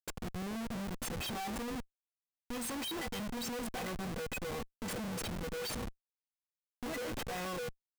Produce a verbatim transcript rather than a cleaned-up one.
Sexuality, the assumption that in-person is better than virtual is almost universal. What if, though,